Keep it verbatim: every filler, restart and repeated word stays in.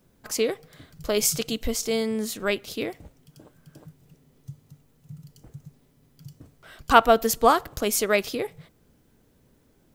here. Place sticky pistons right here. Pop out this block, place it right here.